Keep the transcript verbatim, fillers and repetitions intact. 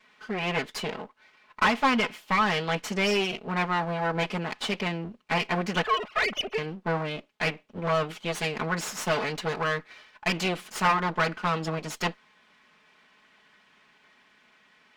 creative too. I find it fun. Like today, whenever we were making that chicken, I, I did like fried chicken where we, I love using, and we're just so into it, where I do sourdough breadcrumbs and we just dip